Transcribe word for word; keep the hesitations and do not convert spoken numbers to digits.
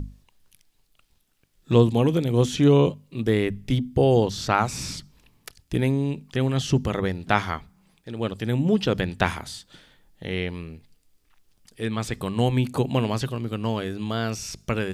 Los modelos de negocio de tipo SaaS tienen, tienen una super ventaja. Bueno, tienen muchas ventajas. Eh, es más económico. Bueno, más económico no, es más predecible.